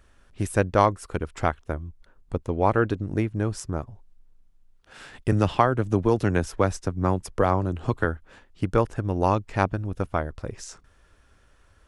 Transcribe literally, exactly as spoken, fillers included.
He said dogs could have tracked them, but the water didn't leave no smell. In the heart of the wilderness west of Mounts Brown and Hooker, he built him a log cabin with a fireplace.